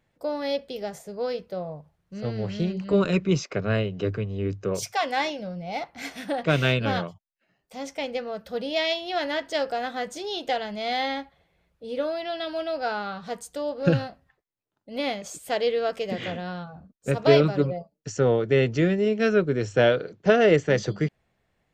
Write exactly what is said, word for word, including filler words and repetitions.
婚エピがすごいと。うんそう、もう貧うんうん。困エピしかない、逆に言うと。しかないのね。しかないのまあ、よ。確かにでも取り合いにはなっちゃうかな。はちにんいたらね、いろいろなものがはち等分ね、されるわけだから、だっサバて僕、イバルで。そう、で、じゅうにん家族でさ、ただでさえうんうん。食費